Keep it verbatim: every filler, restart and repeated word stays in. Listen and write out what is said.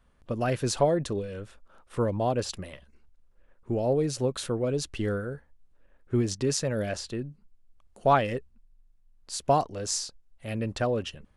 But life is hard to live for a modest man, who always looks for what is pure, who is disinterested, quiet, spotless, and intelligent.